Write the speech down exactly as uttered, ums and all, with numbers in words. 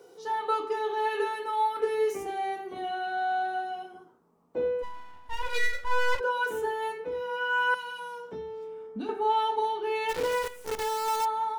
j'invoquerai le nom du Seigneur. Évite au Seigneur de voir mourir les siens.